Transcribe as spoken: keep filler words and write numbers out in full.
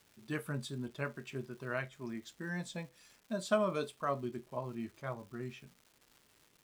difference in the temperature that they're actually experiencing, and some of it's probably the quality of calibration.